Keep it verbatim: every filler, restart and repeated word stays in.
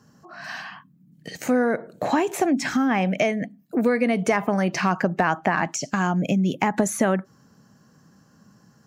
for quite some time. And we're going to definitely talk about that um, in the episode.